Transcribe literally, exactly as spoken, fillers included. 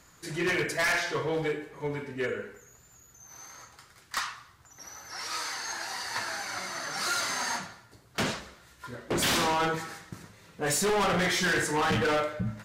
To get it attached to hold it, hold it together. Got this on. And I still want to make sure it's lined up